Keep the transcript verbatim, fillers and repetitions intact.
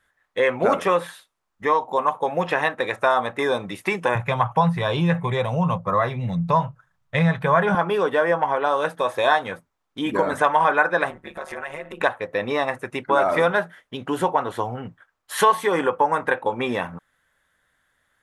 Eh, Claro. muchos, yo conozco mucha gente que estaba metido en distintos esquemas Ponzi, ahí descubrieron uno, pero hay un montón, en el que varios amigos ya habíamos hablado de esto hace años y Ya, comenzamos a hablar de las implicaciones éticas que tenían este tipo de claro. acciones, incluso cuando sos un socio y lo pongo entre comillas, ¿no?